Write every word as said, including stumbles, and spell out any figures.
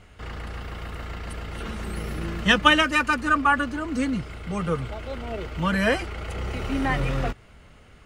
यहाँ पहिला त यतातिर पनि बाटोतिर पनि थियो नि बोटहरू मर्यो है।